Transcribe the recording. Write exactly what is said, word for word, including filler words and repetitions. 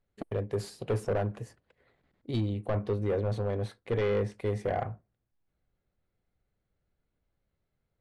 diferentes restaurantes. ¿Y cuántos días más o menos crees que sea?